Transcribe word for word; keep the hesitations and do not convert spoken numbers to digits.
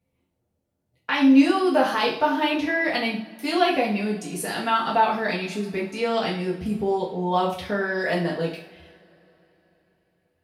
I knew the hype behind her, and I feel like I knew a decent amount about her. I knew she was a big deal. I knew that people loved her and that, like